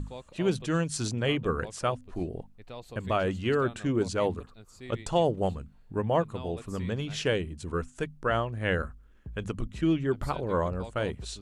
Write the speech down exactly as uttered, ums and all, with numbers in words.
She was Durance's neighbor at South Pool, and by a year or two his elder, a tall woman, remarkable for the many shades of her thick brown hair and the peculiar pallor on her face.